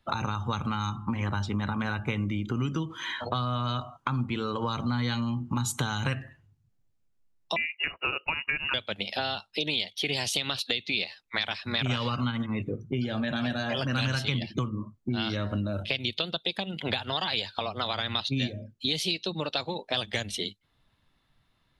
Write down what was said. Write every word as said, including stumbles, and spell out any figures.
arah warna merah sih, merah-merah candy. Dulu tuh uh, ambil warna yang Mazda Red. Oh, berapa nih? Uh, ini ya, ciri khasnya Mazda itu ya, merah-merah. Iya, warnanya itu. Iya, merah-merah, merah-merah candy tone. Uh, iya, benar. Candy tone tapi kan nggak norak ya kalau warnanya Mazda. Iya. Iya sih, itu menurut aku elegan sih.